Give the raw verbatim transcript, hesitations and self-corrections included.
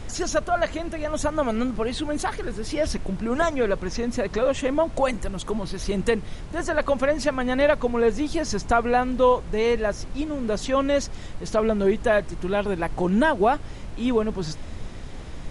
Gracias a toda la gente que ya nos anda mandando por ahí su mensaje. Les decía, se cumplió un año de la presidencia de Claudia Sheinbaum. Cuéntenos cómo se sienten. Desde la conferencia mañanera, como les dije, se está hablando de las inundaciones. Está hablando ahorita el titular de la Conagua. Y bueno, pues